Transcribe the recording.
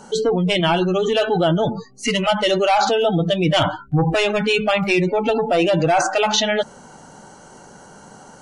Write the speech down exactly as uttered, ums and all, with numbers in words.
ఉంటే నాలుగు రోజులకు గాను సినిమా తెలుగు రాష్ట్రాల్లో మొత్తం మీద ముప్పై ఒకటి పాయింట్ ఏడు కోట్లకు పైగా గ్రాస్ కలెక్షన్లు